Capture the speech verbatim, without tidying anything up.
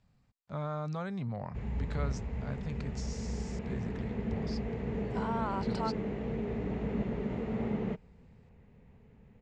Uh, not anymore, because I think it's basically impossible. Ah, Just talk.